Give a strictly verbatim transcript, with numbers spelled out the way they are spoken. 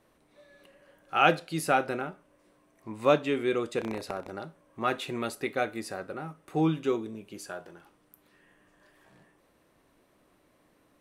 आज की साधना वज्र विरोचन्य साधना, माँ छिन्नमस्तिका की साधना, फूल जोगनी की साधना।